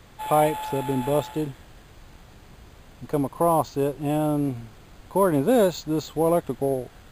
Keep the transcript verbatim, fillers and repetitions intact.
pipes that have been busted and come across it, and according to this, this electrical